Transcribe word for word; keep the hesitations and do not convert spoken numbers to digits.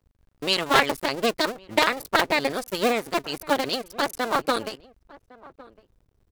మీరు వాళ్ళ సంగీతం, డాన్స్ పాఠాలను సీరియస్ గా తీసుకోరని స్పష్టమవుతోంది.